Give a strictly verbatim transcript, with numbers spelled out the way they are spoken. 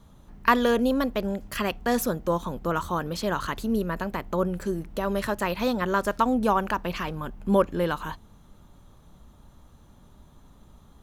alert นี่มันเป็นคาแรคเตอร์ส่วนตัวของตัวละครไม่ใช่หรอคะที่มีมาตั้งแต่ต้นคือแก้วไม่เข้าใจถ้าอย่างนั้นเราจะต้องย้อนกลับไปถ่ายหมดหมดเลยเหรอคะ